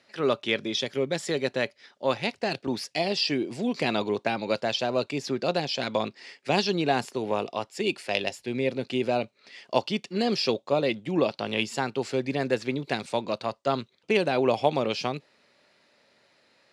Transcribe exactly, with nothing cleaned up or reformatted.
Ezekről a kérdésekről beszélgetek a Hektár Plusz első vulkánagró támogatásával készült adásában Vázsonyi Lászlóval, a cég fejlesztő mérnökével, akit nem sokkal egy gyulatanyai szántóföldi rendezvény után faggathattam, például a hamarosan